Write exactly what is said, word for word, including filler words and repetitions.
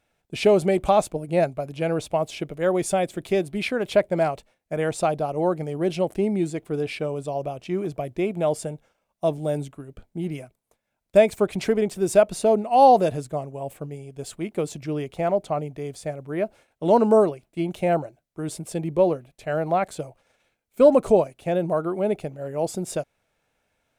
The show is made possible, again, by the generous sponsorship of Airway Science for Kids. Be sure to check them out at airsci dot org. And the original theme music for this show is All About You is by Dave Nelson of Lens Group Media. Thanks for contributing to this episode, and all that has gone well for me this week goes to Julia Cannell, Tawny and Dave Santabria, Ilona Murley, Dean Cameron, Bruce and Cindy Bullard, Taryn Laxo, Phil McCoy, Ken and Margaret Winnikin, Mary Olson, Seth